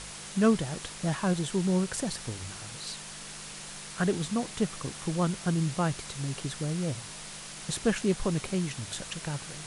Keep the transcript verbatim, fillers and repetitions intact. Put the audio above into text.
No doubt their houses were more accessible than ours, and it was not difficult for one uninvited to make his way in, especially upon occasion of such a gathering.